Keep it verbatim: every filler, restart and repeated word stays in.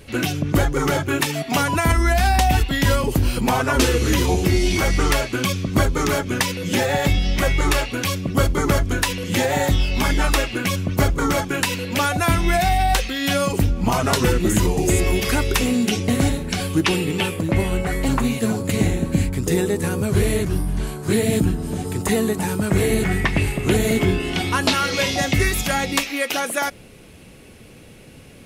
Rebel, rebel, man a rebel, yo. Man a rebel, yo. Rebel, rebel, rebel, rebel, yeah. Rebel, rebel, rebel, rebel, yeah. Man a rebel, rebel, rebel, man a rebel, yo. Man a rebel, yo. Smoke up in the air, we burn them up and burn up and we don't care. Can tell that I'm a rebel, rebel. Can tell that I'm a rebel, rebel. And now when them destroy the ear, cause I